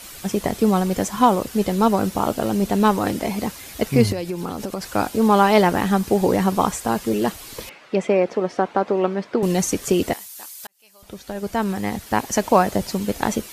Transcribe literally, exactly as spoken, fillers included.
sitä, että Jumala, mitä sä haluat, miten mä voin palvella, mitä mä voin tehdä. Että kysyä mm. Jumalalta, koska Jumala on elävä ja hän puhuu ja hän vastaa kyllä. Ja se, että sulle saattaa tulla myös tunne sit siitä, että, tai kehotus tai joku tämmöinen, että sä koet, että sun pitää sitten